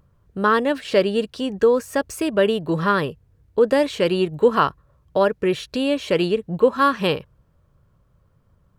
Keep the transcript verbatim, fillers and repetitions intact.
मानव शरीर की दो सबसे बड़ी गुहाएँ उदर शरीर गुहा और पृष्ठीय शरीर गुहा हैं।